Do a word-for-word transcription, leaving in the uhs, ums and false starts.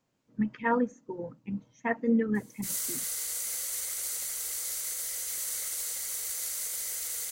McCallie School in Chattanooga, Tennessee.